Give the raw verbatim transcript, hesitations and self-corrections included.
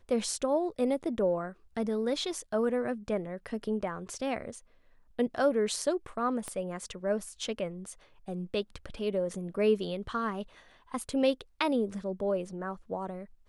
There stole in at the door a delicious odor of dinner cooking downstairs, an odor so promising as to roast chickens and baked potatoes and gravy and pie as to make any little boy's mouth water.